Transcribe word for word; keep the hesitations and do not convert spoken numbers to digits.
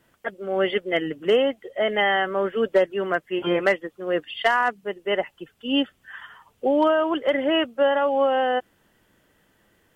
قدموا واجبنا للبلاد. أنا موجودة اليوم في مجلس نواب الشعب، البارح كيف كيف، والإرهاب راهو